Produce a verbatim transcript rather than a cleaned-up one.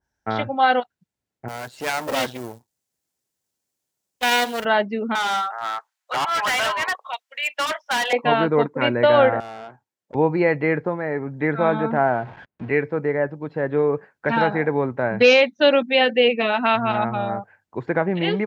अक्षय हाँ। कुमार और हाँ, श्याम क्रिश राजू। श्याम और राजू हाँ, हाँ, वो जो आपको पता है डायलॉग है ना वो खोपड़ी तोड़ साले का, खोपड़ी तोड़ खोपड़ी साले का। तोड़। वो भी है डेढ़ सौ में, डेढ़ सौ वाला जो हाँ था, डेढ़ सौ देगा ऐसा कुछ है जो कचरा हाँ, सेठ बोलता है। डेढ़ सौ रुपया देगा, हाँ हाँ हाँ हाँ। हाँ, उससे काफी अरे मीम भी